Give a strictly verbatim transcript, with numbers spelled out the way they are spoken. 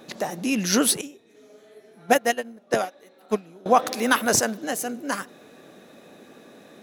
التعديل جزئي بدلا من كل وقت، لأن احنا سندناه سندناه